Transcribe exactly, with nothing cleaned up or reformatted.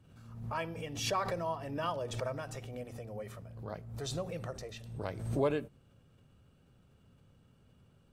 I'm in shock and awe and knowledge, but I'm not taking anything away from it. Right. There's no impartation. Right. What it